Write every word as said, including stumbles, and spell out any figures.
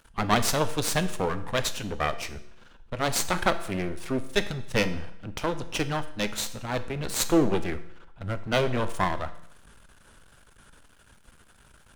I myself was sent for and questioned about you, but I stuck up for you through thick and thin, and told the tchinovniks that I had been at school with you, and had known your father.